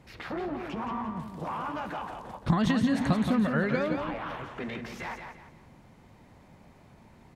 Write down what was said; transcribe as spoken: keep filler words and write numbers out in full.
Consciousness comes from Ergo?